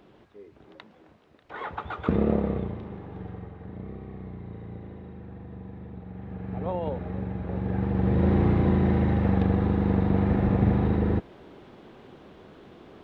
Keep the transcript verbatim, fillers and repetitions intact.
Luego.